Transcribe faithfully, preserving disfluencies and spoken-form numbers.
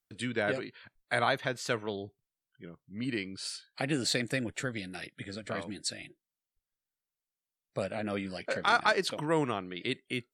do that. Yep. And I've had several, you know, meetings. I do the same thing with trivia night because it drives oh. me insane. But I know you like trivia I, night. I, it's so. grown on me. It it